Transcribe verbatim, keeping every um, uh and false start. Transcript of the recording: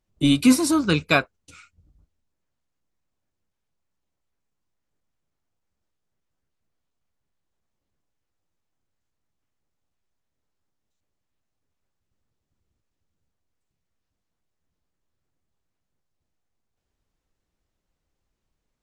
¿Y qué es eso del C A T?